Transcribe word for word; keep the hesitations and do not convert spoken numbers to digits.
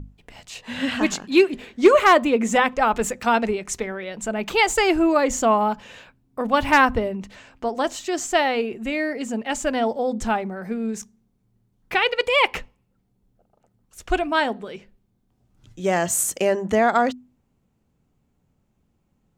bitch. Which you you had the exact opposite comedy experience, and I can't say who I saw or what happened, but let's just say there is an S N L old-timer who's kind of a dick. Let's put it mildly. Yes, and there are